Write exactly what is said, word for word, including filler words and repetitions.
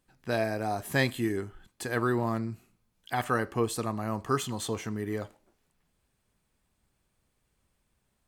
that uh, thank you to everyone after I posted on my own personal social media.